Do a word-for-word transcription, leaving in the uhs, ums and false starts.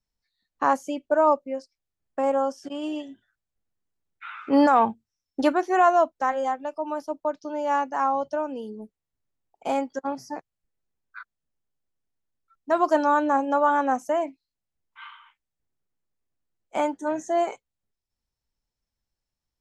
así propios, pero sí, no. Yo prefiero adoptar y darle como esa oportunidad a otro niño. Entonces, no, porque no, van a- no van a nacer. Entonces,